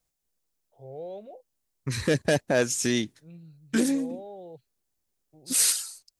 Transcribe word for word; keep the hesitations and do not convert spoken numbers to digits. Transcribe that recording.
¿Cómo? Sí. Mm, No. Uy.